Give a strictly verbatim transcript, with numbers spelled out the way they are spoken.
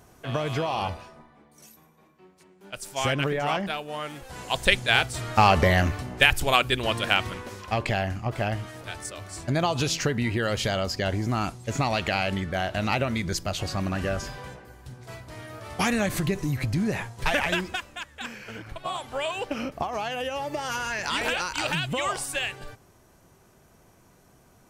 Bro, draw. That's fine. I can drop that one. I'll take that. Oh, damn. That's what I didn't want to happen. Okay, okay. That sucks. And then I'll just tribute Hero Shadow Scout. He's not, it's not like I need that. And I don't need the special summon, I guess. Why did I forget that you could do that? I, I Come on, bro. All right, I, I'm, I, you I, have, I, you have bro. your set.